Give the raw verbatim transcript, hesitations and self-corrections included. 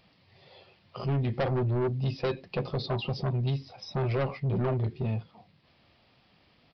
Rue du Parmeneau, dix-sept, quatre cent soixante-dix Saint-Georges-de-Longuepierre